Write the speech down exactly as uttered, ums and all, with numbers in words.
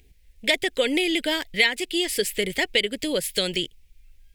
గత కొన్నేళ్లుగా రాజకీయ సుస్థిరత పెరుగుతూ వస్తోంది.